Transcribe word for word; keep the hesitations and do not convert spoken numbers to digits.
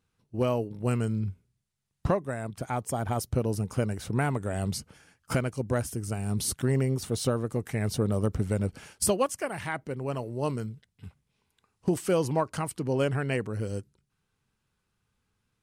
well women program to outside hospitals and clinics for mammograms, clinical breast exams, screenings for cervical cancer, and other preventive. So what's going to happen when a woman who feels more comfortable in her neighborhood